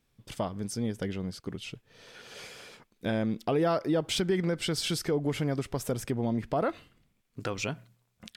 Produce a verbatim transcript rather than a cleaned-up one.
trwa, więc to nie jest tak, że on jest krótszy. Um, ale ja, ja przebiegnę przez wszystkie ogłoszenia duszpasterskie, bo mam ich parę. Dobrze.